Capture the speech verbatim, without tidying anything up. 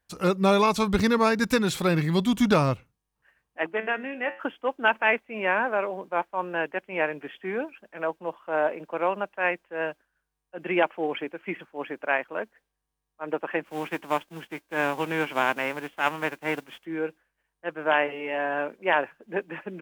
Uh, nou, laten we beginnen bij de tennisvereniging. Wat doet u daar? Ik ben daar nu net gestopt na vijftien jaar, waar, waarvan uh, dertien jaar in het bestuur. En ook nog uh, in coronatijd uh, drie jaar voorzitter, vicevoorzitter eigenlijk. Maar omdat er geen voorzitter was, moest ik de honneurs waarnemen. Dus samen met het hele bestuur hebben wij uh, ja, de, de,